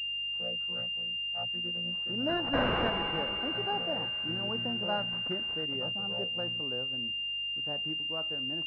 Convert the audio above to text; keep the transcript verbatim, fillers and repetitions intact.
play correctly after giving a He lives in a cemetery. Think about that. You know, we think about Kent City. That's not a good place to live, and we've had people go out there and minister.